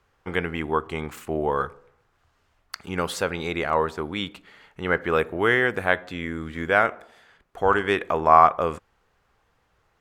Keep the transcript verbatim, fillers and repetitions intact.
I'm going to be working for, you know, seventy, eighty hours a week. And you might be like, where the heck do you do that? Part of it, a lot of